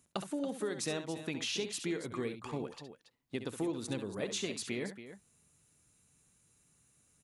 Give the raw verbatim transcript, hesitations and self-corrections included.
A fool, for example, thinks Shakespeare a great poet, yet the fool has never read Shakespeare.